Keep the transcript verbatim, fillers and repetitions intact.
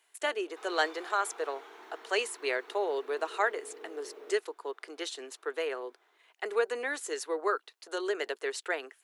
Studied at the London Hospital, a place we are told where the hardest and most difficult conditions prevailed, and where the nurses were worked to the limit of their strength.